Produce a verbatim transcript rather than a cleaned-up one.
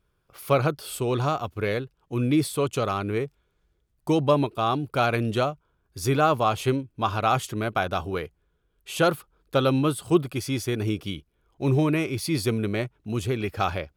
فرحت سولہ اپریل انیس سو چورانوے کو بمقام کارنجہ، ضلع واشم، مہاراشٹر میں پیدا ہوئے شرف تلمذ خود کسی سے نہیں کی انہوں نے اسی ضمن میں مجھے لکھا ہے.